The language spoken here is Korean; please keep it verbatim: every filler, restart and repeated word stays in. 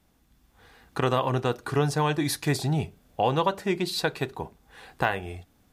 그러다 어느덧 그런 생활도 익숙해지니 언어가 트이기 시작했고 다행히